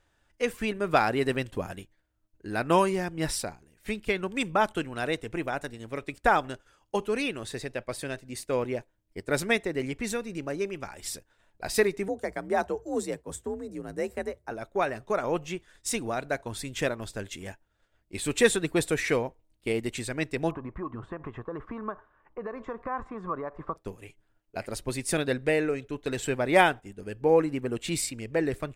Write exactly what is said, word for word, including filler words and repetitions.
e film vari ed eventuali. La noia mi assale, finché non mi imbatto in una rete privata di Nevrotic Town, o Torino se siete appassionati di storia, che trasmette degli episodi di Miami Vice, la serie tivù che ha cambiato usi e costumi di una decade alla quale ancora oggi si guarda con sincera nostalgia. Il successo di questo show, che è decisamente molto di più di un semplice telefilm, è da ricercarsi in svariati fattori. La trasposizione del bello in tutte le sue varianti, dove bolidi velocissimi e belle fanciulle